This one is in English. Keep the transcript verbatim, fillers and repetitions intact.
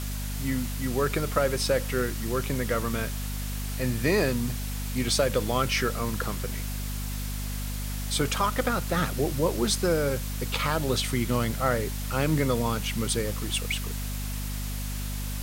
you you work in the private sector, you work in the government, and then you decide to launch your own company. So talk about that. What what was the, the catalyst for you going, all right, I'm going to launch Mosaic Resource Group?